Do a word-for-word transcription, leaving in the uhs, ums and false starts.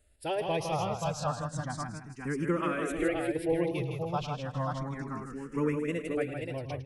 Side by side, side by side, their eager eyes peering through the forward in, flashing air, flashing air, growing minute by minute.